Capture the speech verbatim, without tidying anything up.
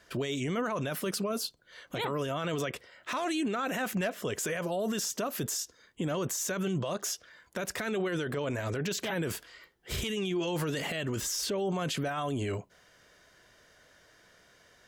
way. You remember how Netflix was? Like yeah. early on, it was like, how do you not have Netflix? They have all this stuff. It's, you know, it's seven bucks. That's kind of where they're going now. They're just yeah. kind of hitting you over the head with so much value.